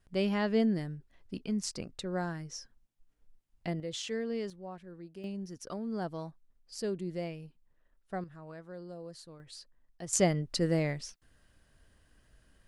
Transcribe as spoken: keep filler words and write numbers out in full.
They have in them the instinct to rise. And as surely as water regains its own level, so do they, from however low a source, ascend to theirs.